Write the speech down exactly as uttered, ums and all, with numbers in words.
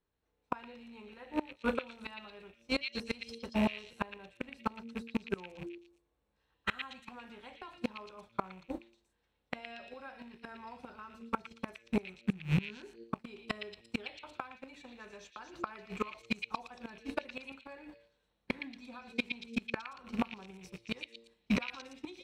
Feine Linien glätten, Rötungen werden reduziert, Gesicht erhält ein natürlich langes Küstenglow. Ah, die kann man direkt auf die Haut auftragen. Äh, oder in äh, Morgen- und Abends-Feuchtigkeitscreme. Mhm. Okay, äh, direkt auftragen finde ich schon wieder sehr spannend, weil die Drops, die es auch alternativ geben können, die habe ich definitiv da und die machen wir nicht so viel. Die darf man nämlich nicht